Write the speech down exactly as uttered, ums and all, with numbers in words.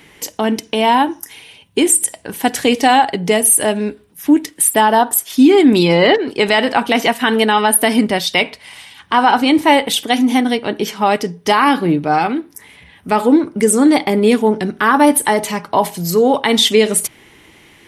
Und er ist Vertreter des ähm, Food-Startups Healmeal. Ihr werdet auch gleich erfahren, genau was dahinter steckt. Aber auf jeden Fall sprechen Henrik und ich heute darüber, warum gesunde Ernährung im Arbeitsalltag oft so ein schweres Thema